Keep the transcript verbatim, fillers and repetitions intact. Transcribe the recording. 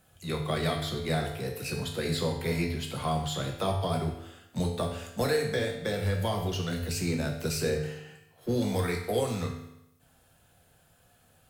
joka jakson jälkeen, että semmoista isoa kehitystä hahmossa ei tapahdu. Mutta modernin perheen vahvuus on ehkä siinä, että se huumori on